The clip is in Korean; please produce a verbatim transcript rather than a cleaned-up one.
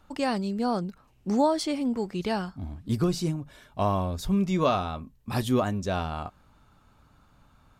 행복이 아니면 무엇이 행복이랴? 어, 이것이 행복. 어, 솜디와 마주 앉아